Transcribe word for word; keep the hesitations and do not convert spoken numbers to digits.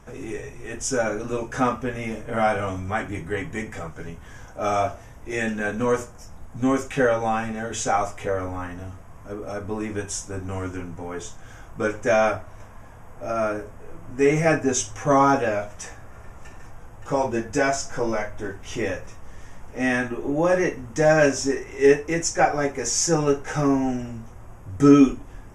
it's a little company, or I don't know, it might be a great big company, uh, in uh, North North Carolina or South Carolina. I, I believe it's the Northern boys. But uh, uh, they had this product called the Dust Collector Kit. And what it does, it, it, it's got like a silicone boot